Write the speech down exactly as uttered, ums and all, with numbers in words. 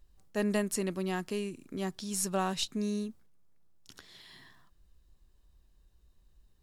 tendenci nebo nějaký, nějaký zvláštní